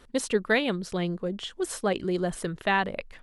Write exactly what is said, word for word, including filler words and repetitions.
Mister Graham's language was slightly less emphatic.